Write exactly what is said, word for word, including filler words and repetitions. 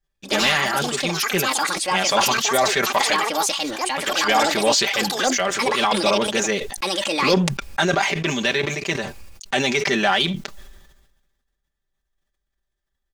جماعي عنده فيه مشكله، يعني صلاح ما كانش بيعرف يرفع حلو، ما كانش بيعرف يباصي حلو، ما كانش بيعرف يلعب ضربات جزاء. كلوب انا بحب المدرب اللي كده. انا جيت للعيب